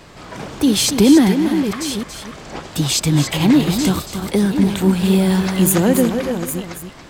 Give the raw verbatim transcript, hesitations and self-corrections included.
Die Stimme. Die Stimme kenne ich doch irgendwoher. Wie soll das?